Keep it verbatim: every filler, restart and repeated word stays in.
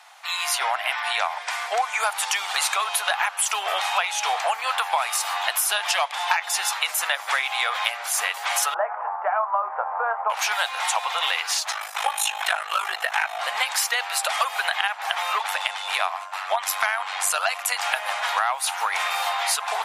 Easier on N P R. All you have to do is go to the App Store or Play Store on your device and search up Access Internet Radio N Z. Select and download the first option at the top of the list. Once you've downloaded the app, the next step is to open the app and look for N P R. Once found, select it and then browse freely. Support